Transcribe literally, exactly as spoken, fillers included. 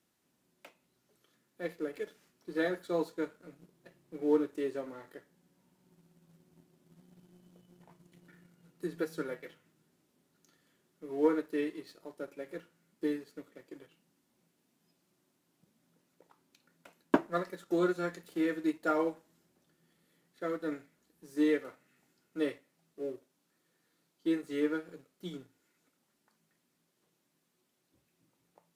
Echt lekker. Het is eigenlijk zoals je een, een gewone thee zou maken. Het is best wel lekker. Een gewone thee is altijd lekker. Deze is nog lekkerder. Welke score zou ik het geven, die touw? Ik zou het een zeven. Nee, oh. Geen zeven, een tien.